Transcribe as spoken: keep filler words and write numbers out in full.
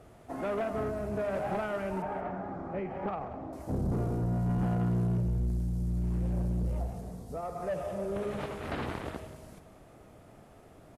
The Reverend uh, Clarence H. Cox. God bless you.